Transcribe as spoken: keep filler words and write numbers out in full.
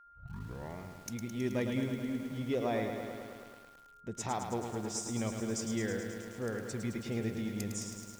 You get you like you, you you get like the top vote for this, you know, for this year for to be the king of the deviants.